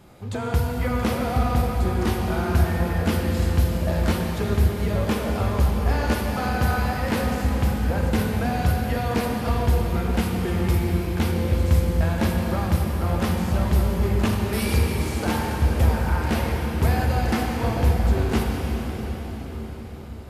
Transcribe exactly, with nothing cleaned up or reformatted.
Turn your heart to ice and turn your own advice. That's the bad your open beats and run on so release that guy whether you want to.